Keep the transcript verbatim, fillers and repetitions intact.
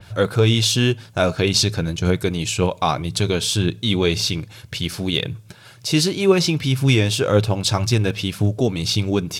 儿科医师，那儿科医师可能就会跟你说啊，你这个是异位性皮肤炎。其实异位性皮肤炎是儿童常见的皮肤过敏性问题，